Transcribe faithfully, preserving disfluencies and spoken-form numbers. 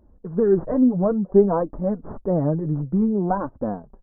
If there is any one thing I can't stand, it is being laughed at.